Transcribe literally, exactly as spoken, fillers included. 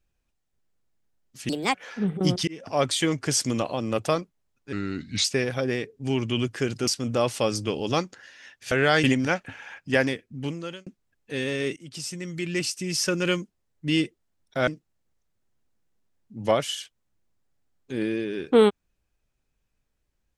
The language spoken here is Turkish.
filmler. Hı hı. İki, aksiyon kısmını anlatan, e, işte hani vurdulu kırdı kısmı daha fazla olan Ferrari filmler. Yani bunların e, ikisinin birleştiği sanırım bir e, var. E, Hı.